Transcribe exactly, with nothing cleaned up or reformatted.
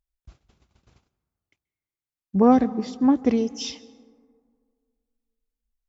барби смотреть